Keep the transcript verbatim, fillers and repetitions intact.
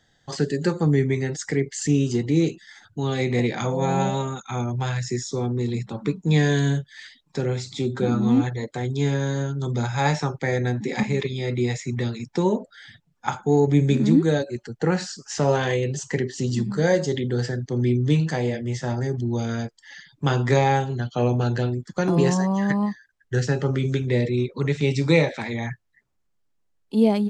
Maksud itu pembimbingan skripsi. Jadi mulai dari awal Oh, eh, mahasiswa milih topiknya, terus juga mm-mm, ngolah datanya, ngebahas sampai nanti mm-mm, akhirnya dia sidang itu aku bimbing mm-mm, juga gitu. Terus selain skripsi juga mm-mm. jadi dosen pembimbing kayak misalnya buat magang. Nah, kalau magang itu kan biasanya Oh, dosen pembimbing dari univnya juga ya, Kak ya. iya,